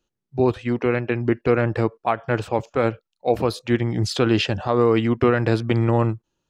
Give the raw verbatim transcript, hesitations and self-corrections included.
Both uTorrent and BitTorrent have partner software offers during installation. However, uTorrent has been known